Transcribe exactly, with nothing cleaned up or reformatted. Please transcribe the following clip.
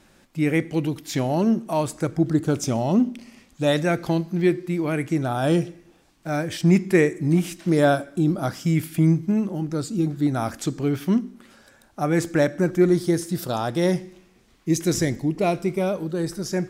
die Reproduktion aus der Publikation. Leider konnten wir die Originalschnitte nicht mehr im Archiv finden, um das irgendwie nachzuprüfen. Aber es bleibt natürlich jetzt die Frage, ist das ein gutartiger oder ist das ein